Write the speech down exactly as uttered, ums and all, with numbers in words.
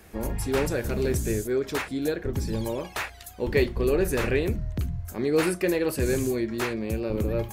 ¿no? Sí, vamos a dejarle este B ocho Killer, creo que se llamaba. Ok, colores de Ren. Amigos, es que negro se ve muy bien, eh, la verdad.